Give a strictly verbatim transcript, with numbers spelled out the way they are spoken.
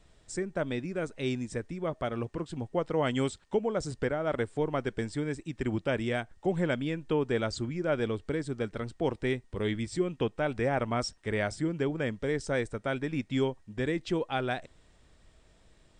presenta medidas e iniciativas para los próximos cuatro años, como las esperadas reformas de pensiones y tributaria, congelamiento de la subida de los precios del transporte, prohibición total de armas, creación de una empresa estatal de litio, derecho a la